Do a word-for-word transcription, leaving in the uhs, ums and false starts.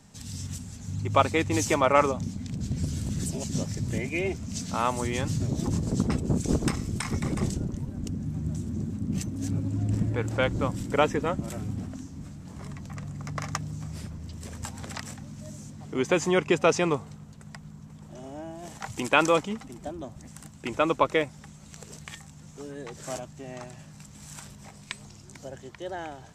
¿Y para qué tienes que amarrarlo? Para que pegue. Ah, muy bien. Perfecto. Gracias, ¿eh? ¿Y usted, señor, qué está haciendo? ¿Pintando aquí? Pintando. ¿Pintando para qué? Pues para que... para que quede